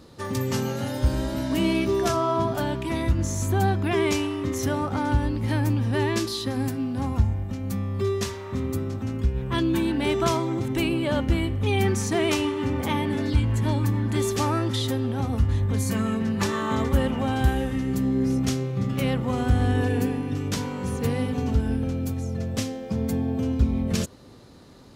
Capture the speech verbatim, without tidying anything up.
We go against the grain, so unconventional, and we may both be a bit insane and a little dysfunctional, but somehow it works, it works, it works.